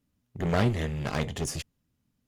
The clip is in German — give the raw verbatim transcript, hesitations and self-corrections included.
Gemeinhin eignet es sich